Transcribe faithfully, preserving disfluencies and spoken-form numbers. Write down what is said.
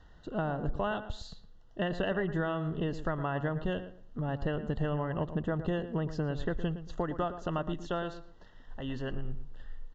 uh, the claps. And so every drum is from my drum kit, my Taylor, the Taylor Morgan Ultimate Drum Kit. Links in the description. It's forty bucks on my BeatStars. I use it in